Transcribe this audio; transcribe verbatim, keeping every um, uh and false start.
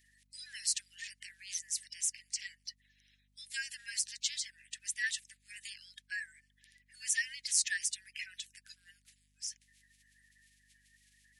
Almost all had their reasons for discontent, although the most legitimate was that of the worthy old baron, who was only distressed on account of the common cause.